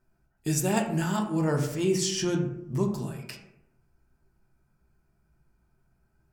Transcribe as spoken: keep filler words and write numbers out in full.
Is that not what our faith should look like?